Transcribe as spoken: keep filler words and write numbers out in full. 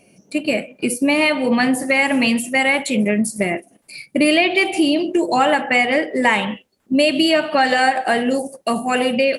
ठीक है, इसमें है वुमेन्स वेयर, मेंस वेयर है, children's wear. Relate a theme to all apparel line. Maybe a color, a look, a holiday,